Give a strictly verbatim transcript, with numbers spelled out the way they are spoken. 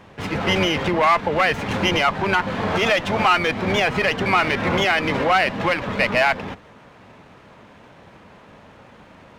Kipini ikiwa hapo wire sixteen hakuna. Ile chuma ametumia, zile chuma ametumia ni wire twelve peke yake.